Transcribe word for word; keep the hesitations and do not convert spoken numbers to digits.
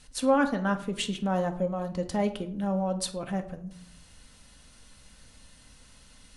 It's right enough if she's made up her mind to take him, no odds what happens.